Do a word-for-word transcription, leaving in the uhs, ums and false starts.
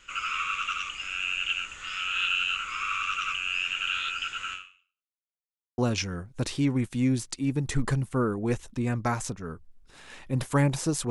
Pleasure that he refused even to confer with the ambassador, and Francis